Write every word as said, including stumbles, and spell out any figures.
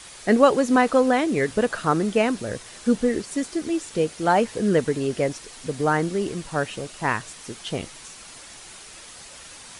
And what was Michael Lanyard but a common gambler who persistently staked life and liberty against the blindly impartial casts of chance?